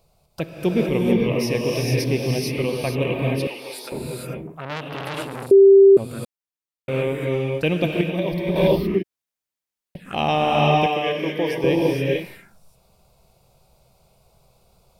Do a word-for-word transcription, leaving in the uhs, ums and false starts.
Tak to by pro mě byl asi jako ten hezký konec pro takhle ikonickou postavu. To je jenom takový moje odpůl. A takový jako pozdech.